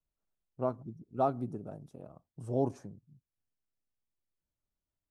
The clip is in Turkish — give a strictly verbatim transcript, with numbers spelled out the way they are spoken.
Rugby, rugby'dir bence ya. Zor çünkü.